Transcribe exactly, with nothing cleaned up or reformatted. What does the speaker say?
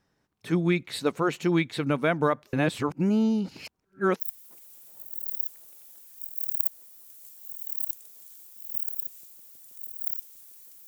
Two weeks, the first two weeks of November up to Nestor.